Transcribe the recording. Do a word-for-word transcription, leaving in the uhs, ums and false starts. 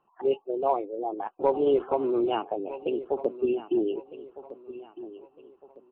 เล็กน้อยๆนั่นน่ะบ่มีความยากกันเป็นปกติที่